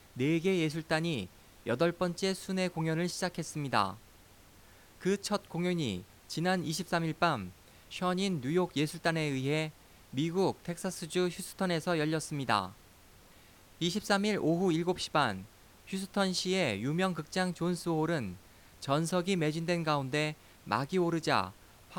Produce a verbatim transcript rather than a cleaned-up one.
네 개 예술단이 여덟 번째 순회 공연을 시작했습니다. 그 첫 공연이 지난 이십삼 일 밤 션인 뉴욕 예술단에 의해 미국 텍사스주 휴스턴에서 열렸습니다. 이십삼 일 오후 일곱 시 반 휴스턴시의 유명 극장 존스 홀은 전석이 매진된 가운데 막이 오르자